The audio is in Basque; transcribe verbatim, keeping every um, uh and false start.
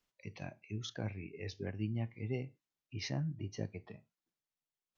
eta euskarri ezberdinak ere izan ditzakete.